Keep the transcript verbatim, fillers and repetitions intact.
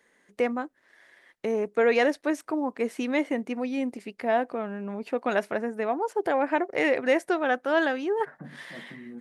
tema, eh, pero ya después como que sí me sentí muy identificada con mucho con las frases de: "Vamos a trabajar, eh, de esto para toda la vida".